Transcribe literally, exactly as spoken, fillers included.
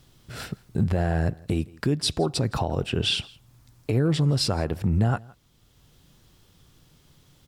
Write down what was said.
that a good sports psychologist errs on the side of not